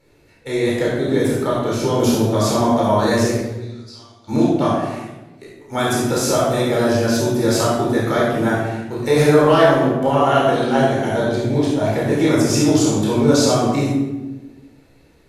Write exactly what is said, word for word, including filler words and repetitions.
Ei ehkä nykyään katsoa Suomen suuntaan samalla tavalla jäsen, mutta mainitsin tässä meikäläisiä, sut ja sakut ja kaikki nämä, mutta eihän ne ole rajannut vaan ajatella näitäkään, täytyisi muistaa, ehkä tekevät se sivussa, mutta se on myös saanut